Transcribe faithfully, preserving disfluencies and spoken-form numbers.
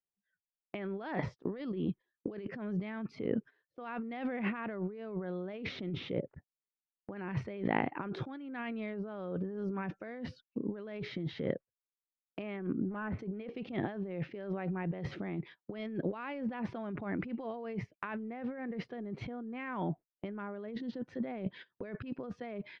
and lust, really, what it comes down to. So I've never had a real relationship. When I say that, I'm twenty-nine years old. This is my first relationship. And my significant other feels like my best friend. When, why is that so important? People always, I've never understood until now in my relationship today, where people say,